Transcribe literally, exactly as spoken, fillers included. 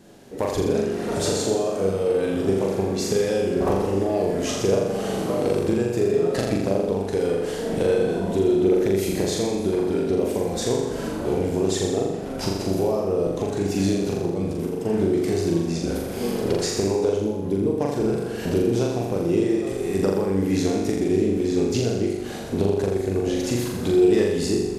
Partenaires, que ce soit euh, le département ministériel, le département ou le J T A, euh, de l'intérêt capital donc, euh, de, de la qualification de, de, de la formation au niveau national pour pouvoir euh, concrétiser notre programme de développement deux mille quinze deux mille dix-neuf. Donc c'est un engagement de nos partenaires de nous accompagner et d'avoir une vision intégrée, une vision dynamique, donc avec un objectif de réaliser